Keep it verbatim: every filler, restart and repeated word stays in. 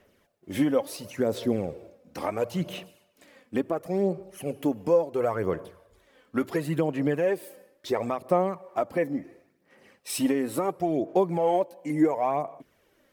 Vu leur situation dramatique, les patrons sont au bord de la révolte. Le président du MEDEF, Pierre Martin, a prévenu. Si les impôts augmentent, il y aura